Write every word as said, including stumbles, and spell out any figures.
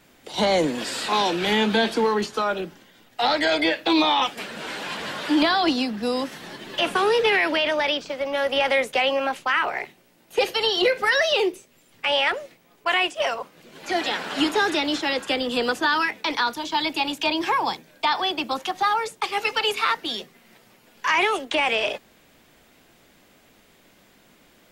Pens. Oh, man, back to where we started. I'll go get the mop. No, you goof. If only there were a way to let each of them know the other is getting them a flower. Tiffany, you're brilliant. I am? What'd I do? Tojo, you tell Danny Charlotte's getting him a flower, and I'll tell Charlotte Danny's getting her one. That way they both get flowers, and everybody's happy. I don't get it.